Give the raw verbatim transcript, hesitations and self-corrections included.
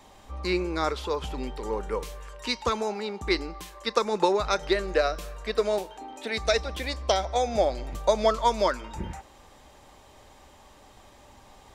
Ingarso sung telodo. Kita mau mimpin, kita mau bawa agenda, kita mau cerita itu cerita, omong, omon-omon.